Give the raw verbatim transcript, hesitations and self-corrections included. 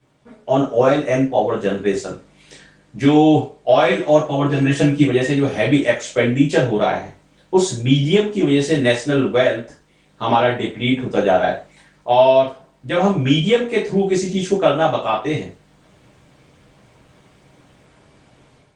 On oil and power generation. जो oil और power generation की वजह से जो हैवी एक्सपेंडिचर हो रहा है, उस मीडियम की वजह से नेशनल वेल्थ हमारा डिप्लीट होता जा रहा है। और जब हम मीडियम के थ्रू किसी चीज को करना बताते हैं